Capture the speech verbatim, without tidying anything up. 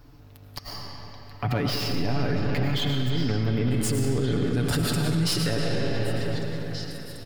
Aber ich, ja, kann schon Sinn, wenn man ihn jetzt so, dann trifft er halt nicht. Äh,